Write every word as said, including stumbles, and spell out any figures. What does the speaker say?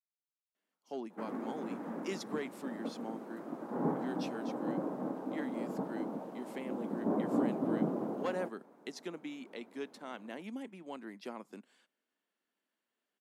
Holy Guacamole is great for your small group, your church group, your youth group, your family group, your friend group, whatever. It's going to be a good time. Now, you might be wondering, Jonathan,